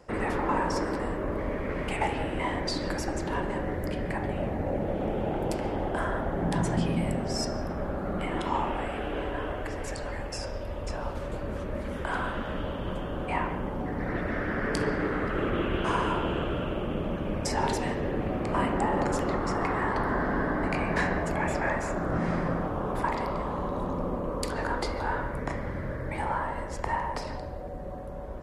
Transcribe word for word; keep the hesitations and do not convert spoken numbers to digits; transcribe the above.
Be there for class and then get ready and go spend some time with him, keep him company. Um, sounds like he is in a hallway, you know, because he says words. So, um, yeah. Um, so I spent lying in bed, listening to music and thinking, surprise, surprise, what did I do? I've come to uh, realize that